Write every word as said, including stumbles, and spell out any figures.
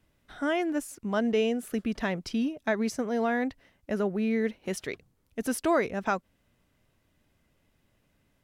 Behind this mundane sleepy time tea, I recently learned, is a weird history. It's a story of how